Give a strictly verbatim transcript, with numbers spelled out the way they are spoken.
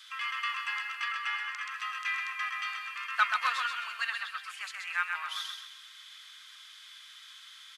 Tampoco son muy buenas las noticias que digamos.